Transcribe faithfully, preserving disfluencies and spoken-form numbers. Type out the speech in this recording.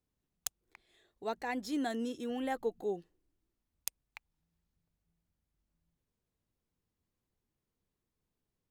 Wakanji nani iung lia koko.